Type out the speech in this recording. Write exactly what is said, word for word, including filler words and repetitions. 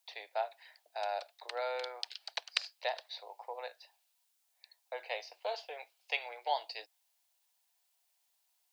too bad. Uh, grow steps, we'll call it. Okay, so first thing, thing we want is